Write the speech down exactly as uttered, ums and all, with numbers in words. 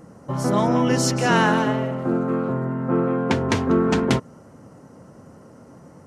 It's only sky.